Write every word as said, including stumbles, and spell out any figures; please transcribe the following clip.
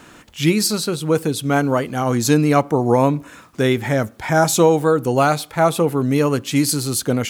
Jesus is with his men right now. He's in the upper room. They have Passover, the last Passover meal that Jesus is going to